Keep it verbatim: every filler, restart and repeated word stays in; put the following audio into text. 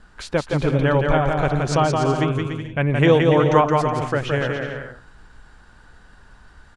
stepped into the narrow path cut in the side of the ravine, and inhaled more drops of the fresh air.